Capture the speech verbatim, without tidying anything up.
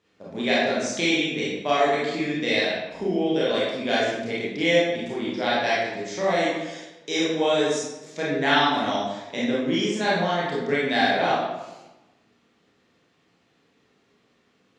We got done skating, they barbecued, they had a pool, they're like, you guys can take a dip before you drive back to Detroit. It was phenomenal, and the reason I wanted to bring that up